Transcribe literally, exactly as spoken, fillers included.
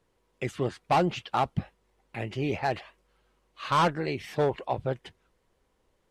It was bunched up, and he had hardly thought of it